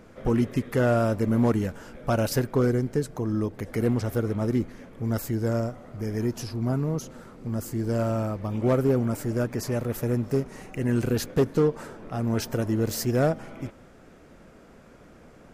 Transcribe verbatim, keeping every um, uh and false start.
política de memoria para ser coherentes con lo que queremos hacer de Madrid, una ciudad de derechos humanos, una ciudad vanguardia, una ciudad que sea referente en el respeto a nuestra diversidad.